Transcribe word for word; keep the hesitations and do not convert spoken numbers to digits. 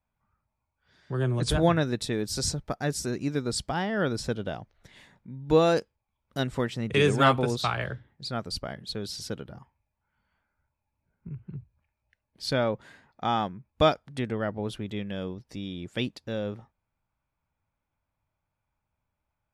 We're gonna look. It's one of the two. It's the it's the, either the Spire or the Citadel, but unfortunately, it is not the Spire. It's not the Spire, so it's the Citadel. Mm-hmm. So, um, but due to Rebels, we do know the fate of